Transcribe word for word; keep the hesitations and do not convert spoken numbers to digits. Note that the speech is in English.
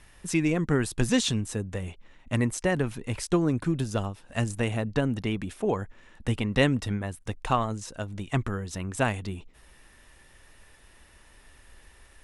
"See the Emperor's position," said they, and instead of extolling Kutuzov as they had done the day before, they condemned him as the cause of the Emperor's anxiety.